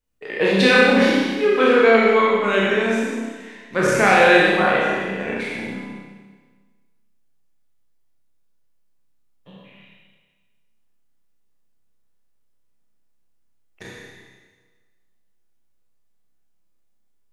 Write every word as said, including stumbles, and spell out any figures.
A gente era burrinho pra jogar jogo quando era criança. Mas, cara, era demais, velho. Era tipo.